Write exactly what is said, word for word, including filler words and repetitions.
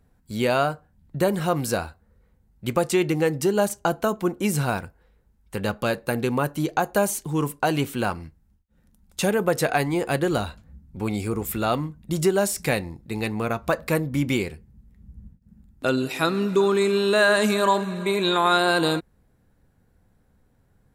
Ya dan hamzah dibaca dengan jelas ataupun izhar. Terdapat tanda mati atas huruf alif lam. Cara bacaannya adalah bunyi huruf lam dijelaskan dengan merapatkan bibir. Alhamdulillahi Rabbil Alamin.